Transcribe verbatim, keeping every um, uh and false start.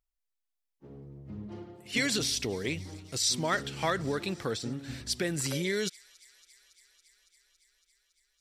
Here's a story. A smart, hard-working person spends years